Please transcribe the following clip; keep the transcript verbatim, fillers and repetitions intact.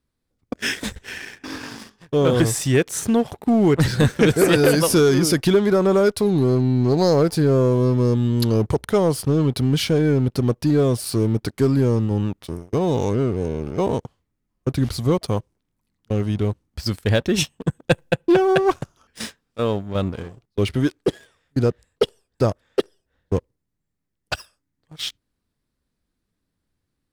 Oh. Bis jetzt noch gut. Bis ja, jetzt ist, noch äh, hier ist der Killer wieder an der Leitung. Ähm, wir heute hier ähm, ähm, Podcast, ne, mit dem Michael, mit dem Matthias, äh, mit der Gillian und äh, ja, ja, ja. Heute gibt's Wörter. Mal wieder. Bist du fertig? Ja. Oh Mann, ey. So, ich bin wieder, wieder da. So.